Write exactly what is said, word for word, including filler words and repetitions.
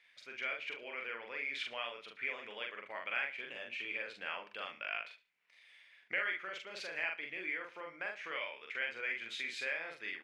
the judge to order their release while it's appealing the Labor Department action, and she has now done that. Merry Christmas and Happy New Year from Metro. The transit agency says the